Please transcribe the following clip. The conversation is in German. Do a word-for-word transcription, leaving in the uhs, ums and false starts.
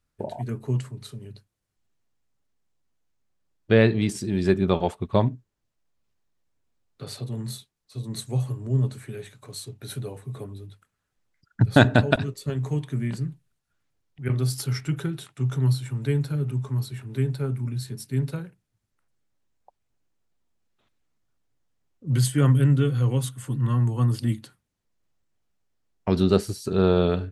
Boah. wie der Code funktioniert. Wer, wie, ist, wie seid ihr darauf gekommen? Das hat uns, das hat uns Wochen, Monate vielleicht gekostet, bis wir darauf gekommen sind. Das sind tausende Zeilen Code gewesen. Wir haben das zerstückelt. Du kümmerst dich um den Teil, du kümmerst dich um den Teil, du liest jetzt den Teil. Bis wir am Ende herausgefunden haben, woran es liegt. Also das ist äh,